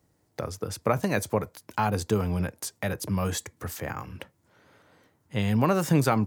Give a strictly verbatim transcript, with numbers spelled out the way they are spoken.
does this. But I think that's what art is doing when it's at its most profound. And one of the things I'm